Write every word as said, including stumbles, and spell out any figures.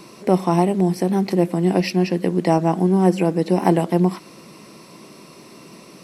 با خواهر محسن هم تلفنی آشنا شده بودم و اونو از رابطه و علاقه مخ...